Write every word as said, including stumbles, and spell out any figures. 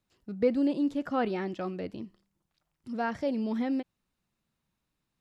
بدون اینکه کاری انجام بدین. و خیلی مهمه